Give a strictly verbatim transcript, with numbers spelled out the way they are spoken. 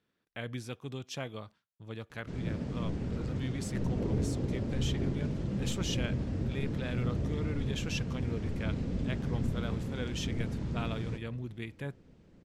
elbizakodottsága, vagy akár igen, a, ez a művészi kompromisszum képessége miatt, de sose lép le erről a körről, ugye sose kanyarodik el Ekron fele, hogy felelősséget vállaljon ugye a múltbéli tett,